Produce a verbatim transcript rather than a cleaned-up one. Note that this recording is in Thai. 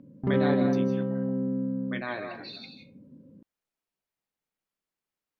ไม่ได้จริงๆครับไม่ได้เลยครับ